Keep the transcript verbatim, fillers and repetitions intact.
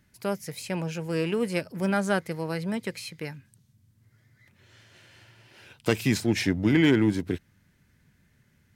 ситуации, все мы живые люди, вы назад его возьмете к себе? Такие случаи были, люди приходили.